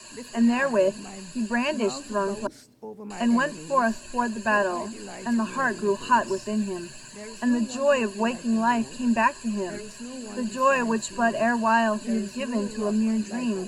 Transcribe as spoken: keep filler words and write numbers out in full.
And therewith he brandished throwing and went forth toward the battle, and the heart grew hot within him, and the joy of waking life came back to him, the joy which but erewhile he had given to a mere dream.